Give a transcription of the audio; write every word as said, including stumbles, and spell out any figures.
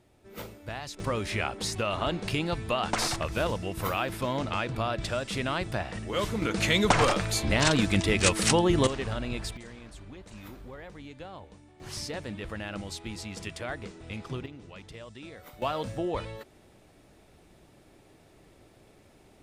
Bass Pro Shops, the Hunt King of Bucks. Available for iPhone, iPod Touch, and iPad. Welcome to King of Bucks. Now you can take a fully loaded hunting experience with you wherever you go. Seven different animal species to target, including white-tailed deer, wild boar,